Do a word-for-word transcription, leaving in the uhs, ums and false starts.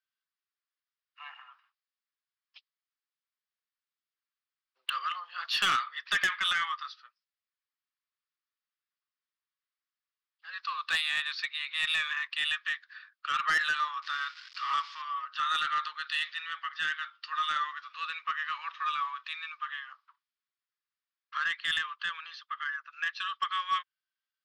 Double हो गया? अच्छा, इतना केमिकल लगा हुआ था उस पर? अरे तो होता ही है, जैसे कि केले है, केले पे कार्बाइड लगा होता है, तो आप ज्यादा लगा दोगे तो एक दिन में पक जाएगा, थोड़ा लगाओगे तो दो दिन पकेगा, और थोड़ा लगाओगे तीन दिन पकेगा। हरे केले होते हैं, उन्हीं से पकाया जाता है, नेचुरल पका हुआ